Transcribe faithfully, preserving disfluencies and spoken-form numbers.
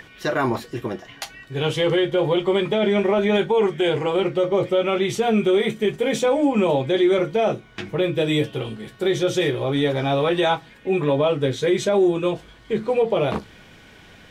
cerramos el comentario. Gracias, Beto. Fue el comentario en Radio Deportes. Roberto Acosta analizando este tres a uno de Libertad frente a Die Strongest. tres a cero había ganado allá, un global de seis a uno. Es como para